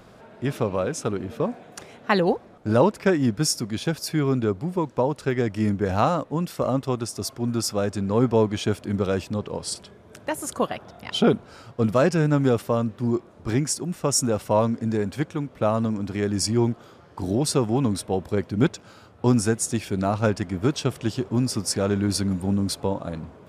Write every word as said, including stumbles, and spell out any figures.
Eva Weiß, hallo Eva. Hallo. Laut K I bist du Geschäftsführerin der Buwog Bauträger GmbH und verantwortest das bundesweite Neubaugeschäft im Bereich Nordost. Das ist korrekt, ja. Schön. Und weiterhin haben wir erfahren, du bringst umfassende Erfahrung in der Entwicklung, Planung und Realisierung großer Wohnungsbauprojekte mit und setzt dich für nachhaltige wirtschaftliche und soziale Lösungen im Wohnungsbau ein.